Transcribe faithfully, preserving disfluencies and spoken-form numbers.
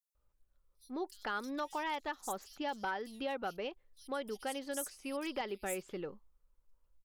মোক কাম নকৰা এটা সস্তীয়া বাল্ব দিয়াৰ বাবে মই দোকানীজনক চিঞৰি গালি পাৰিছিলোঁ।